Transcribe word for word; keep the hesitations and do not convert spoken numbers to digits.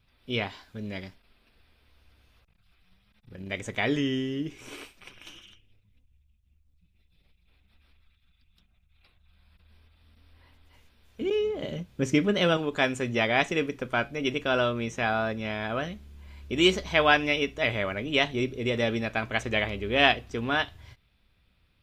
Iya, benar. Benar sekali. Iya, meskipun emang bukan sejarah sih lebih tepatnya. Jadi kalau misalnya apa? Jadi hewannya itu eh hewan lagi ya. Jadi, jadi ada binatang prasejarahnya juga. Cuma